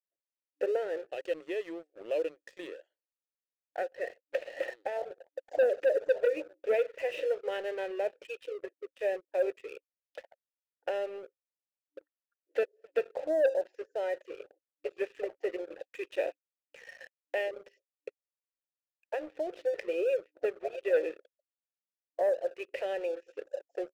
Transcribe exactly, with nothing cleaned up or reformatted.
The line? I can hear you loud and clear. Okay. Um, so it's a, it's a very great passion of mine, and I love teaching literature and poetry. Um, the, the core of society is reflected in literature. And unfortunately, the readers are, are declining since